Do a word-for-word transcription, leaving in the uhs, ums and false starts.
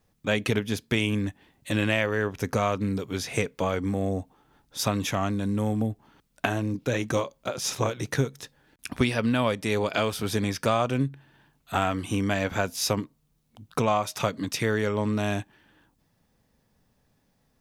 They could have just been in an area of the garden that was hit by more sunshine than normal, and they got slightly cooked. We have no idea what else was in his garden. Um, he may have had some glass-type material on there.